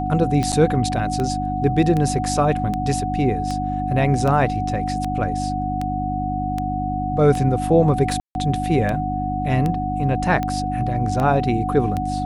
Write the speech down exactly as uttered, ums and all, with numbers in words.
Under these circumstances, libidinous excitement disappears and anxiety takes its place, both in the form of expectant fear and in attacks and anxiety equivalents.